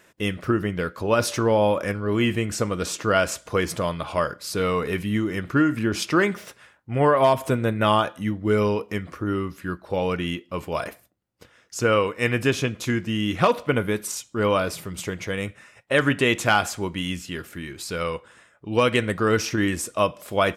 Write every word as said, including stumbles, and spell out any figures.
improving their cholesterol and relieving some of the stress placed on the heart. So if you improve your strength, more often than not, you will improve your quality of life. So in addition to the health benefits realized from strength training, everyday tasks will be easier for you. So lugging the groceries up flights